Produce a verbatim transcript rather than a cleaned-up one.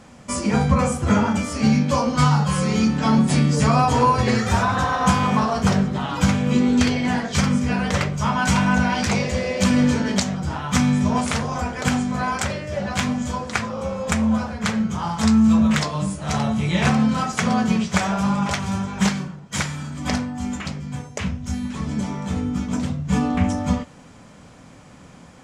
Все в прострации, тонации, концы, все будет, да, молодец, да. И не о чем скоротать, мама надоедет, да. Сто сорок раз проверь, о том, что все отменно. Все просто офигенно, все ништяк.